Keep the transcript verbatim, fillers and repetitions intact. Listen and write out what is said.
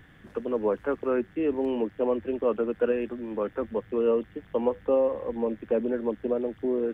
गुरुत्वपूर्ण बैठक रही मुख्यमंत्री अध्यक्षतार बैठक बस समस्त मंत्री कैबिनेट मंत्री मान